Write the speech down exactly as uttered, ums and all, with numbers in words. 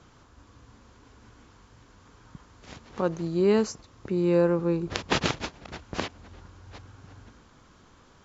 подъезд первый